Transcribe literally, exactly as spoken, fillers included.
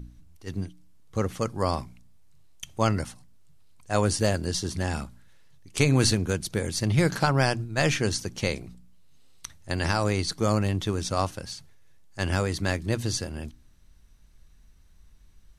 Didn't put a foot wrong. Wonderful. That was then. This is now. The king was in good spirits. And here Conrad measures the king and how he's grown into his office and how he's magnificent and